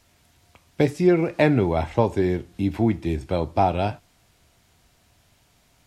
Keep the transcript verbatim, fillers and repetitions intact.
Beth yw'r enw a rhoddir i fwydydd fel bara?